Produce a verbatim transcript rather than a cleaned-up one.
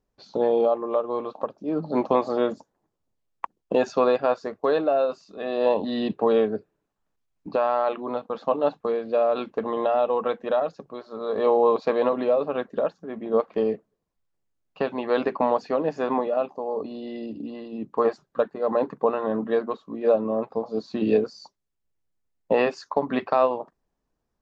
eh, a lo largo de los partidos. Entonces, eso deja secuelas eh, y pues ya algunas personas pues ya al terminar o retirarse pues eh, o se ven obligados a retirarse debido a que, que el nivel de conmociones es muy alto y, y pues prácticamente ponen en riesgo su vida, ¿no? Entonces sí, es, es complicado.